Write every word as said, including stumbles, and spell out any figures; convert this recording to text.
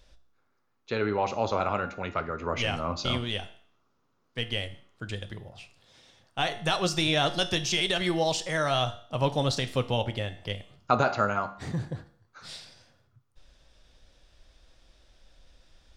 J W. Walsh also had one hundred twenty-five yards rushing, yeah, though. So. He, yeah, big game for J W. Walsh. I, that was the uh, let the J W. Walsh era of Oklahoma State football begin game. How'd that turn out?